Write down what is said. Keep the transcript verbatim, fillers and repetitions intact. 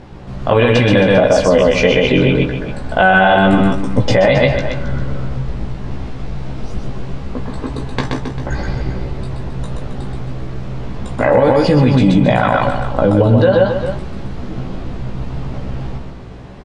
Oh, we don't even know if that's the right shape, do we? Um, okay. Alright, what can we do now? I wonder?